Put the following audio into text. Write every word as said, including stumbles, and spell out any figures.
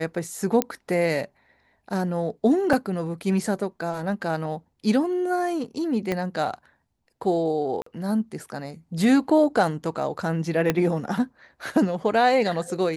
やっぱりすごくて、あの、音楽の不気味さとか、なんかあの、いろんな意味でなんか、こう、なんていうんですかね、重厚感とかを感じられるような、あの、ホラー映画のすごい